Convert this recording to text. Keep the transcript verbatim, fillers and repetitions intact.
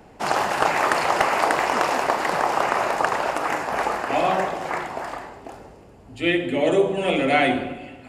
और जो एक गौरवपूर्ण लड़ाई